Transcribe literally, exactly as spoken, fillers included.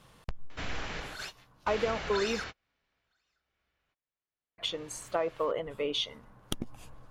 I don't believe actions stifle innovation.